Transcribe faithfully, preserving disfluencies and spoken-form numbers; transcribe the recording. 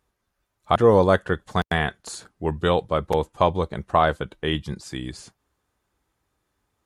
Hydroelectric plants were built by both public and private agencies.